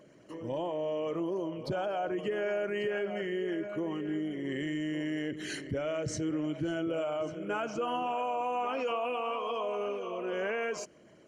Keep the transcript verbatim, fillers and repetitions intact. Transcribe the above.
آروم تر گریه میکنی دست رو دلم نزار